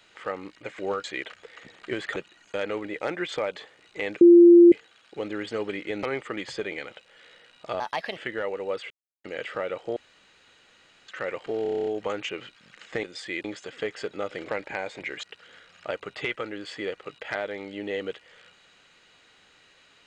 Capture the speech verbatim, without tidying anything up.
from the forward seat. It was uh, nobody underside and when there was nobody in coming from me sitting in it. Uh, uh, I couldn't figure out what it was for me. I tried a whole tried a whole bunch of things things to fix it. Nothing. Front passengers. I put tape under the seat. I put padding. You name it.